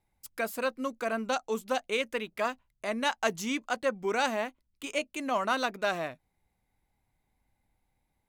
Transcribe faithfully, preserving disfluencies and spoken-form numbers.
ਕਸਰਤ ਨੂੰ ਕਰਨ ਦਾ ਉਸ ਦਾ ਇਹ ਤਰੀਕਾ ਇੰਨਾ ਅਜੀਬ ਅਤੇ ਬੁਰਾ ਹੈ ਕਿ ਇਹ ਘਿਣਾਉਣਾ ਲੱਗਦਾ ਹੈ।